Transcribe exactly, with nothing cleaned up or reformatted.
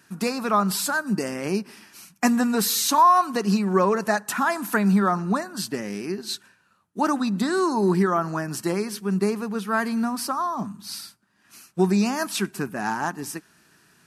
David on Sunday, and then the psalm that he wrote at that time frame here on Wednesdays. What do we do here on Wednesdays when David was writing no psalms? Well, the answer to that is that